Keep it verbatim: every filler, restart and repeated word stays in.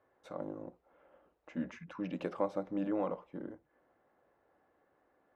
C'est rien. Tu, tu touches des quatre-vingt-cinq millions alors que